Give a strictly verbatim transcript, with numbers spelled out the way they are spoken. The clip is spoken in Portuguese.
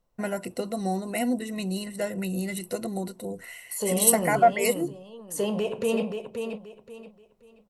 melhor que todo mundo, mesmo dos meninos, das meninas, de todo mundo, tu se Sim, destacava mesmo? sim. Sim, bi- ping,